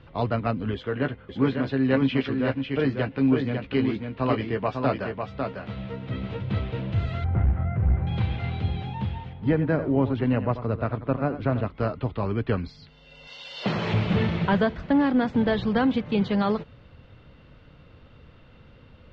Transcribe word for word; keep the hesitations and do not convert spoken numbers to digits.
Алданған үлескерлер өз мәселелерін шешуді президенттің өзінен тікелей талап ете бастады. Енді осы және басқа да тақырыптарға жан-жақты тоқталып өтеміз. Азаттықтың арнасында жылдам жеткен жаңалық